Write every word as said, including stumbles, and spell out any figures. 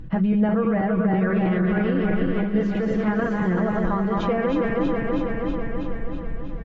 Have you never read of Mary Ambrose and Mistress Hannah Snell of Pondicherry?